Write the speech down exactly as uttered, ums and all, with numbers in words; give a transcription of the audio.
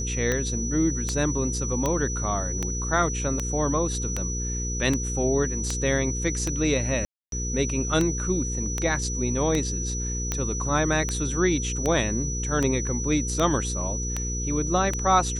chairs in rude resemblance of a motor car and would crouch on the foremost of them, bent forward and staring fixedly ahead, making uncouth and ghastly noises, till the climax was reached when, turning a complete somersault, he would lie prostrate